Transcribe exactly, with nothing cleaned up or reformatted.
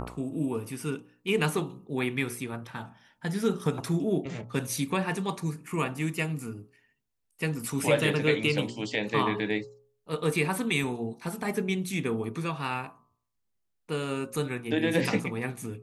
突兀的，就是因为那时候我也没有喜欢他，他就是很突兀，很奇怪，他这么突突然就这样子这样子出现在那个电影出现，对对对对，而而且他是没有，他是戴着面具的，我也不知道他的真人演员是长什么样子。